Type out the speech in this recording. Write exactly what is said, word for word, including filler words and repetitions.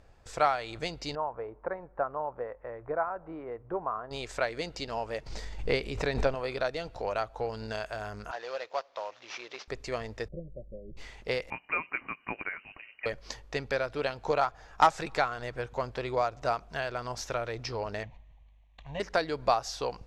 fra i ventinove e i trentanove eh, gradi e domani fra i ventinove e i trentanove gradi ancora, con ehm, alle ore quattordici rispettivamente trentasei e temperature ancora africane per quanto riguarda eh, la nostra regione. Nel taglio basso